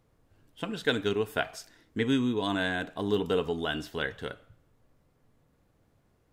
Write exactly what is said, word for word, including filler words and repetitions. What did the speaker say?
So I'm just going to go to Effects. Maybe we want to add a little bit of a lens flare to it.